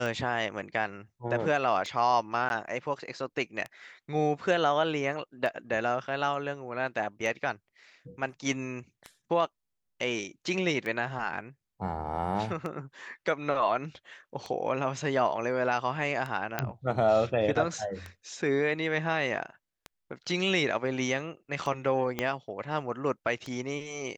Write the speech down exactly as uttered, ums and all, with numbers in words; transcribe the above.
เออใช่เหมือนกันแต่เพื่อนโอ้เราอ่ะชอบมากไอ้พวกเอกโซติกเนี่ยงูเพื่อนเราก็เลี้ยงเดี๋ยวเดี๋ยวเราค่อยเล่าเรื่องงูแล้วแต่เบียดก่อนมันกินพวกไอ้จิ้งหรีดเป็นอาหาร อ่า กับหนอนโอ้โหเราสยองเลยเวลาเขาให้อาหารอ่ะโอเคคือต้องเข้าใจซื้อไอ้นี่ไปให้อ่ะแบบจิ้งหรีดเอาไปเลี้ยงในคอนโดอย่างเงี้ยโอ้โหถ้าหมดหลุดไปทีนี่